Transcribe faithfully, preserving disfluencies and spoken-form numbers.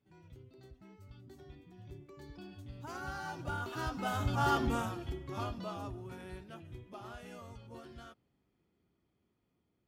Hamba hamba hamba hamba wena bayongona